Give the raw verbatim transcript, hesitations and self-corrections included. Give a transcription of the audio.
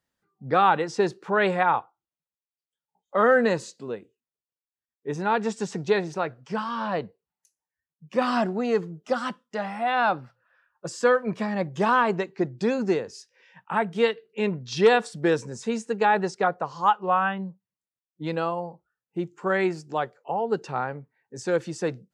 God. It says pray how? Earnestly. It's not just a suggestion. It's like, God, God, we have got to have a certain kind of guy that could do this. I get in Jeff's business. He's the guy that's got the hotline. You know, he prays like all the time. And so if you say,